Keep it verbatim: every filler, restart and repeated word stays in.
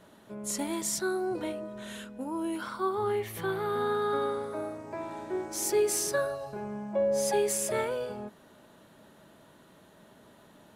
這生命會開花，是生是死。